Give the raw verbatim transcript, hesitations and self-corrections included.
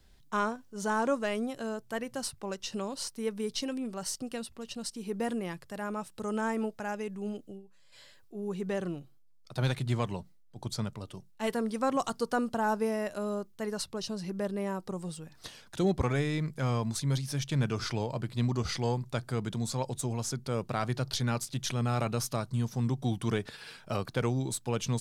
A zároveň tady ta společnost je většinovým vlastníkem společnosti Hibernia, která má v pronájmu právě dům u, u Hibernů. A tam je taky divadlo, pokud se nepletu. A je tam divadlo a to tam právě uh, tady ta společnost Hibernia provozuje. K tomu prodeji uh, musíme říct, ještě nedošlo. Aby k němu došlo, tak by to musela odsouhlasit uh, právě ta třináctičlenná rada Státního fondu kultury, uh, kterou společnost